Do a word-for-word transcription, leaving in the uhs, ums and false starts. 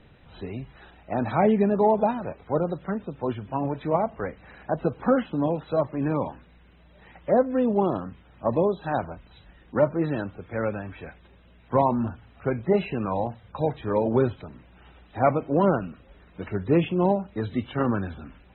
See? And how are you going to go about it? What are the principles upon which you operate? That's a personal self-renewal. Every one of those habits represents a paradigm shift from traditional cultural wisdom. Habit one, the traditional is determinism.